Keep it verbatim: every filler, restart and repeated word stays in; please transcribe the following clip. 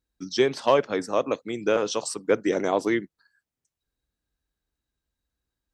جيمس هايب هيظهر لك مين ده شخص بجد يعني عظيم.